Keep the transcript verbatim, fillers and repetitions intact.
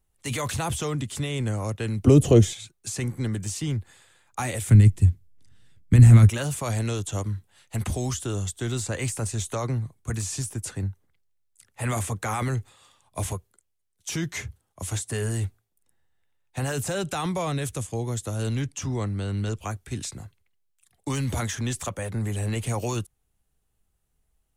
Det gjorde knap så ondt i knæene, og den blodtrykssænkende medicin, ej at fornægte. Men han var glad for at have nået toppen. Han prostede og støttede sig ekstra til stokken på det sidste trin. Han var for gammel og for tyk og for stædig. Han havde taget damperen efter frokost og havde nyt turen med en medbragt pilsner. Uden pensionistrabatten ville han ikke have råd